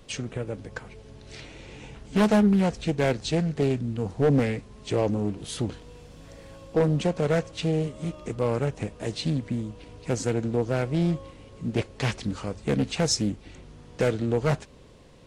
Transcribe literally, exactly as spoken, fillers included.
شروع کردم به کار. یادم میاد که در جلد نهم جامع الاصول اونجا دارد که یک عبارت عجیبی که از نظر لغوی دقت میخواد، یعنی کسی در لغت